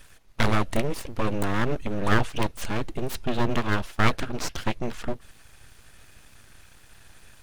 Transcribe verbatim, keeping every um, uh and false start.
Allerdings übernahmen im Laufe der Zeit insbesondere auf weiteren Strecken